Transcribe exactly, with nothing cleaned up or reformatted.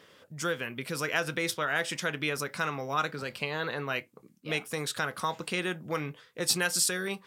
driven, because like as a bass player I actually try to be as like kind of melodic as I can and like yeah. make things kind of complicated when it's necessary,